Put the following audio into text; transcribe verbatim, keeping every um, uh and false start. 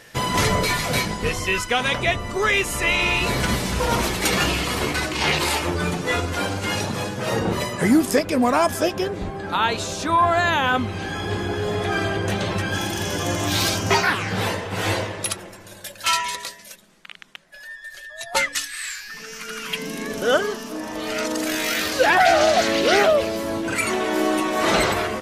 This is gonna get greasy! Are you thinking what I'm thinking? I sure am! Huh?